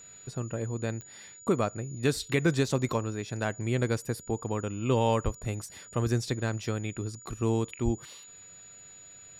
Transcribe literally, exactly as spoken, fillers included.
सुन रहे हो then कोई बात नहीं, just get the gist of the conversation that me and Agastya spoke about a lot of things from his Instagram journey to his growth to